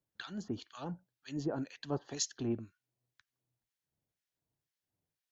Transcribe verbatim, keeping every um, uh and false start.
Dann sichtbar, wenn sie an etwas festkleben.